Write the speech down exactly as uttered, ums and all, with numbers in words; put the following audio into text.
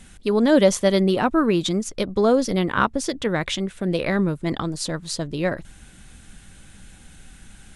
You will notice that in the upper regions, it blows in an opposite direction from the air movement on the surface of the Earth.